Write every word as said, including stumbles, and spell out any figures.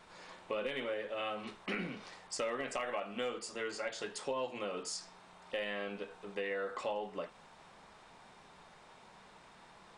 But anyway, um, so we're going to talk about notes. There's actually twelve notes, and they're called like